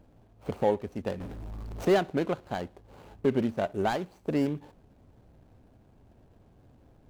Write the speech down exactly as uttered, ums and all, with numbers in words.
verfolgen Sie dann. Sie haben die Möglichkeit, über unseren Livestream